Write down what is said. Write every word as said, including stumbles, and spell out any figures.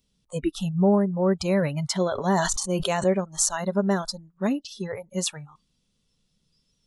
They became more and more daring until at last they gathered on the side of a mountain right here in Israel.